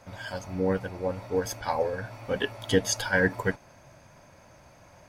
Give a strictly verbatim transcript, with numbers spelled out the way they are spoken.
It has more than one horsepower, but it gets tired quickly.